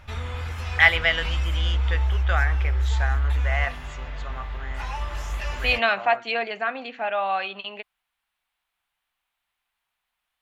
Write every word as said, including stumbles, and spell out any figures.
a livello di diritto e tutto anche saranno diversi, insomma, come, come sì, no, infatti io gli esami li farò in inglese